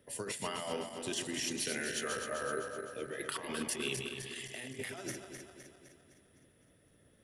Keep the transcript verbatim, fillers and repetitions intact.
first mile distribution centers are, are a very common theme. And because